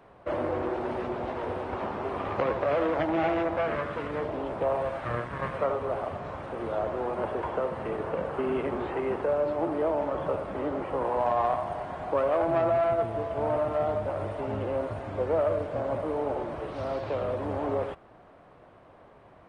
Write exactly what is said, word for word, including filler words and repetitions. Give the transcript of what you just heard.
واسألهم عن القرية التي كانت تسترضع إذ يعدون في السبت تأتيهم حيتانهم يوم سبتهم شرعا ويوم لا يسبتون لا تأتيهم كذلك نبلوهم بما كانوا يكسبون.